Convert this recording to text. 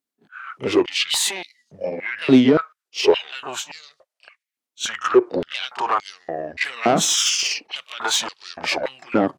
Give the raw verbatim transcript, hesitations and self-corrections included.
Di satu sisi, gue lihat seharusnya si Grab punya aturan yang jelas pada siapa yang bisa menggunakan